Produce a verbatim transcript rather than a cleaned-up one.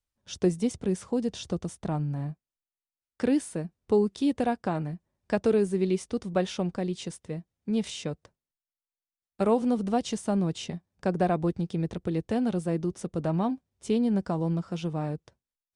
что здесь происходит что-то странное. Крысы, пауки и тараканы, которые завелись тут в большом количестве, не в счет. Ровно в два часа ночи, когда работники метрополитена разойдутся по домам, тени на колоннах оживают.